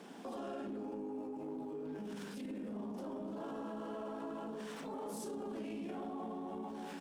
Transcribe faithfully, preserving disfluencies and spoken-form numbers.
Tu entendras en souriant